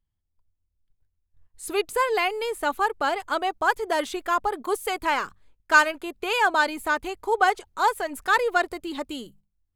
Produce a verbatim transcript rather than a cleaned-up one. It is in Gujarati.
સ્વિટ્ઝર્લેન્ડની સફર પર અમે પથદર્શિકા પર ગુસ્સે થયા કારણ કે તે અમારી સાથે ખૂબ જ અસંસ્કારી વર્તતી હતી.